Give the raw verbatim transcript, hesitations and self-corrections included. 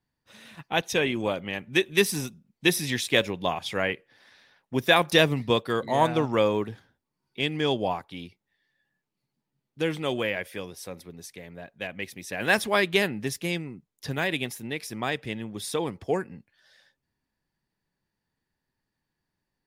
I tell you what, man, th- this is this is your scheduled loss, right? Without Devin Booker yeah. on the road in Milwaukee, there's no way I feel the Suns win this game. That that makes me sad. And that's why, again, this game tonight against the Knicks, in my opinion, was so important.